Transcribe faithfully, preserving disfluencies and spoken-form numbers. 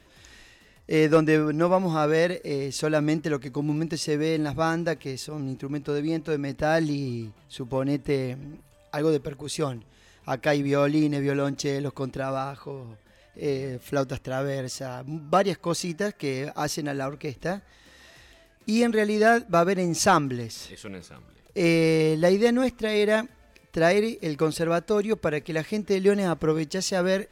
Eh, donde no vamos a ver eh, solamente lo que comúnmente se ve en las bandas, que son instrumentos de viento, de metal y, suponete, algo de percusión. Acá hay violines, violonchelos, contrabajos, eh, flautas traversas, varias cositas que hacen a la orquesta. Y en realidad va a haber ensambles. Es un ensamble. Eh, la idea nuestra era traer el conservatorio para que la gente de Leones aprovechase a ver